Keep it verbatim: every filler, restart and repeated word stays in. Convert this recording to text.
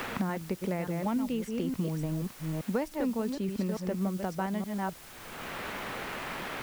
had declared one-day state mourning. West Bengal Chief Minister Mamata Banerjee